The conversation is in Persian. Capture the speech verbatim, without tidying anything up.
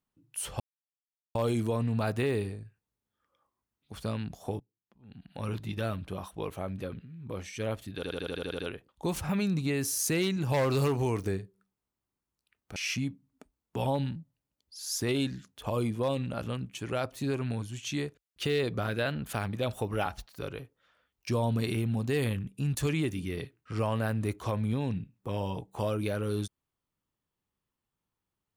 تایوان اومده؟ گفتم خب ما رو دیدم تو اخبار، فهمیدم باش چه ربطی داره. گفت همین دیگه، سیل هاردار برده، شیب بام سیل تایوان، الان چه ربطی داره، موضوع چیه؟ که بعدن فهمیدم خب ربط داره. جامعه مدرن اینطوریه دیگه، راننده کامیون با کارگرای